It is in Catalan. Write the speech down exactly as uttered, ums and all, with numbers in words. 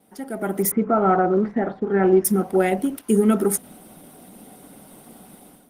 que participa alhora d'un cert surrealisme poètic i d'una profunda